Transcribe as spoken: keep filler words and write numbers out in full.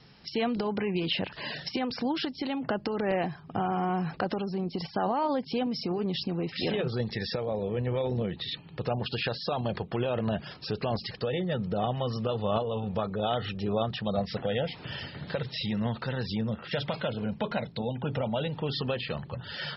Всем добрый вечер. Всем слушателям, которые, э, которые заинтересовала тема сегодняшнего эфира. Всех заинтересовала, вы не волнуйтесь. Потому что сейчас самое популярное Светлана стихотворение «Дама сдавала в багаж, диван, чемодан, саквояж, картину, корзину». Сейчас показываем по картонку и про маленькую собачонку.